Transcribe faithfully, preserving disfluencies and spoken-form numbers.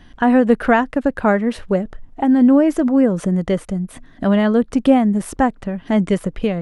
I heard the crack of a carter's whip and the noise of wheels in the distance, and when I looked again the spectre had disappeared.